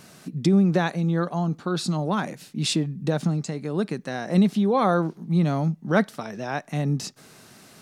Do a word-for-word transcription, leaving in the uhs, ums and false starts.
doing that in your own personal life. You should definitely take a look at that. And if you are, you know, rectify that and